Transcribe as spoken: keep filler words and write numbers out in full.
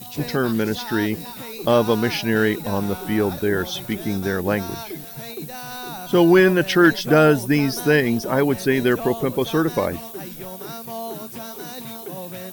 long-term ministry of a missionary on the field there, speaking their language. So when the church does these things, I would say they're Pro Pimpo certified.